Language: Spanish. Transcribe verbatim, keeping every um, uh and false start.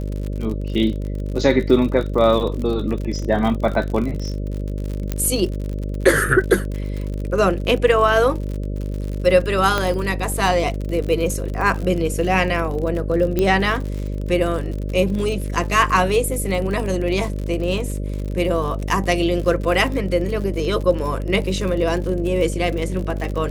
Ok. O sea que tú nunca has probado lo, lo que se llaman patacones. Sí. Perdón, he probado, pero he probado de alguna casa de, de Venezuela, venezolana o bueno, colombiana, pero es muy... Acá a veces en algunas verdulerías tenés, pero hasta que lo incorporás, ¿me entendés lo que te digo? Como, no es que yo me levanto un día y voy a decir, ay, me voy a hacer un patacón.